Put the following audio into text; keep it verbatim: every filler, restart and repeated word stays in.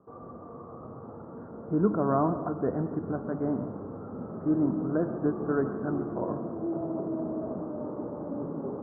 He looked around at the empty plaza again, feeling less desperate than before.